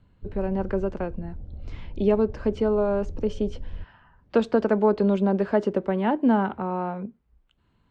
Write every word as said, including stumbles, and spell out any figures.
суперэнергозатратная. И я вот хотела спросить, то, что от работы нужно отдыхать, это понятно, а